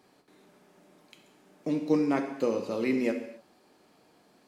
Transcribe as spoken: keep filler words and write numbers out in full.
Un connector de línia